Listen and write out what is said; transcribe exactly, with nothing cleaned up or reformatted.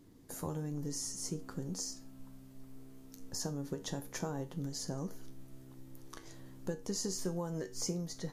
following this sequence, some of which I've tried myself, but this is the one that seems to